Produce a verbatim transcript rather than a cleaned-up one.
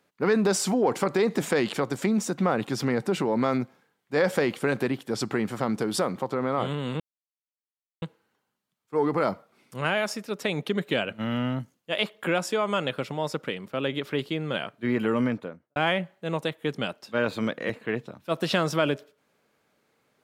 Jag vet inte, det är svårt för att det är inte fake för att det finns ett märke som heter så, men det är fake för det är inte riktiga Supreme för fem tusen. Fattar du vad jag menar? Mm. Frågor på det? Nej, jag sitter och tänker mycket här. Mm. Jag äcklas ju av människor som har Supreme, för jag lägger flika in med det. Du gillar dem inte? Nej, det är något äckligt med det. Vad är det som är äckligt då? För att det känns väldigt